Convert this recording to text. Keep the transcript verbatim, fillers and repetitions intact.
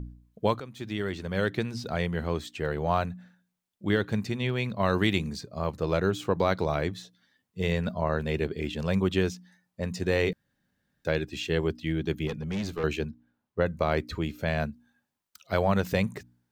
Welcome to Dear Asian Americans. I am your host, Jerry Won. We are continuing our readings of the Letters for Black Lives in our native Asian languages. And today, I'm excited to share with you the Vietnamese version read by Thuy Phan. I want to thank